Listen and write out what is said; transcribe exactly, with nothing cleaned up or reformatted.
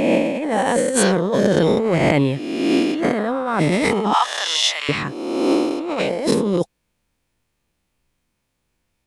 ثانية أكثر من شريحة.